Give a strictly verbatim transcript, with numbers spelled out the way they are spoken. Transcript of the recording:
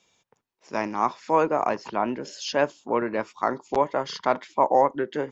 Sein Nachfolger als Landeschef wurde der Frankfurter Stadtverordnete